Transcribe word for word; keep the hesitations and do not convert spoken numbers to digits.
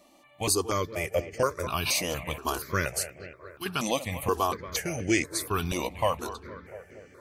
was about the apartment I shared with my friends. We'd been looking for about two weeks for a new apartment.